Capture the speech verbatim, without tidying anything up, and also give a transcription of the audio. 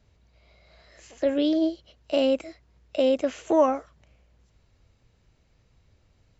three eight eight four.